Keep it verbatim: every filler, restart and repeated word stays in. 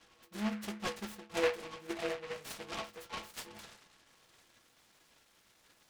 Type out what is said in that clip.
not to participate in the evidence of the